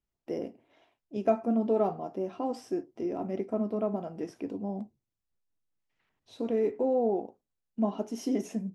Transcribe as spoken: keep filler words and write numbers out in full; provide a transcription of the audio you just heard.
て医学のドラマで、ハウスっていうアメリカのドラマなんですけども、それを、まあ、はちシーズン